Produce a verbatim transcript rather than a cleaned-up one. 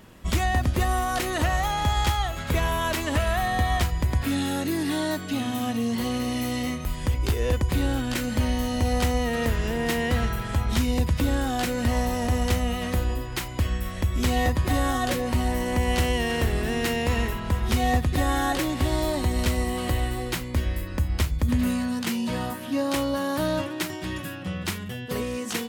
ये प्यार है, प्यार है, प्यार है, प्यार है, ये प्यार है, ये प्यार है, ये प्यार है, ये प्यार है. Melody of your love.